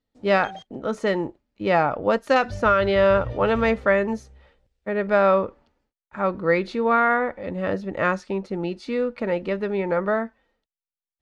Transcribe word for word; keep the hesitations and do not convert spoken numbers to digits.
Yeah, listen, yeah. What's up, Sonia? One of my friends read about how great you are and has been asking to meet you. Can I give them your number?